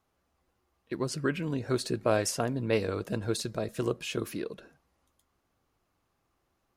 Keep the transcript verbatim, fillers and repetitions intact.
It was originally hosted by Simon Mayo, then hosted by Philip Schofield.